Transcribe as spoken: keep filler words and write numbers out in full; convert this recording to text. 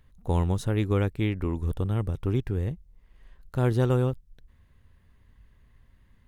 কৰ্মচাৰীগৰাকীৰ দুৰ্ঘটনাৰ বাতৰিটোৱে কাৰ্যালয়ত